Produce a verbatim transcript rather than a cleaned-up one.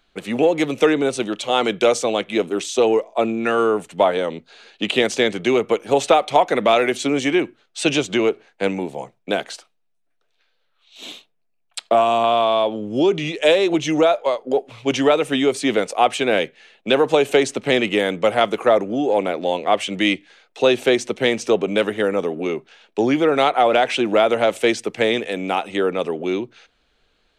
If you won't give him thirty minutes of your time, it does sound like you have, they're so unnerved by him, you can't stand to do it, but he'll stop talking about it as soon as you do. So just do it and move on. Next. Uh, would you, A, would you, ra- uh, would you rather for U F C events? Option A, never play Face the Pain again, but have the crowd woo all night long. Option B, play Face the Pain still, but never hear another woo. Believe it or not, I would actually rather have Face the Pain and not hear another woo.